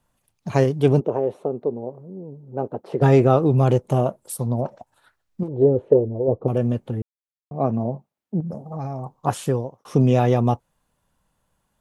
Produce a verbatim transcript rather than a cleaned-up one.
はい、自分と林さんとのうんなんか違いが生まれた、その人生の分かれ目という、あの、あ足を踏み誤っ